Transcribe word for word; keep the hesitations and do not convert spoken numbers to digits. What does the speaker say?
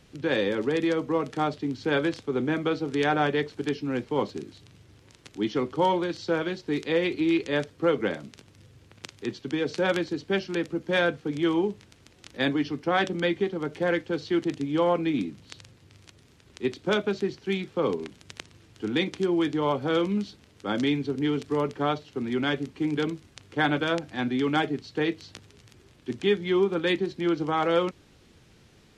Day, a radio broadcasting service for the members of the Allied Expeditionary Forces. We shall call this service the A E F program. It's to be a service especially prepared for you, and we shall try to make it of a character suited to your needs. Its purpose is threefold: to link you with your homes by means of news broadcasts from the United Kingdom, Canada, and the United States, to give you the latest news of our own,